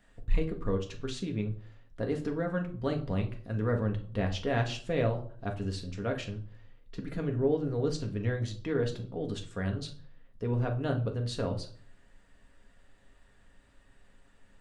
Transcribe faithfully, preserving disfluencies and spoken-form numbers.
Hague approach to perceiving that if the Reverend blank blank and the Reverend dash dash fail after this introduction to become enrolled in the list of Veneering's dearest and oldest friends, they will have none but themselves.